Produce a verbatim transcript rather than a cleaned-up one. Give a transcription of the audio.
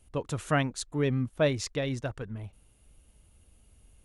Doctor Frank's grim face gazed up at me.